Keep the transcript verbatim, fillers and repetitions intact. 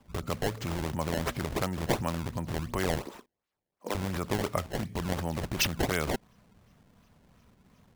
Zakapotczy, że rozmawiałem z kierowcami zatrzymanymi do kontroli pojazdu. Organizatorzy akcji podnoszą bezpieczny P R.